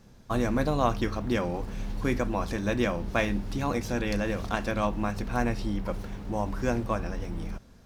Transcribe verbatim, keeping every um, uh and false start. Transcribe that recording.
อ๋อเดี๋ยวไม่ต้องรอคิวครับเดี๋ยวคุยกับหมอเสร็จแล้วเดี๋ยวไปที่ห้องเอ็กซเรย์แล้วเดี๋ยวอาจจะรอประมาณสิบห้านาทีแบบวอร์มเครื่องก่อนอะไรอย่างนี้ครับ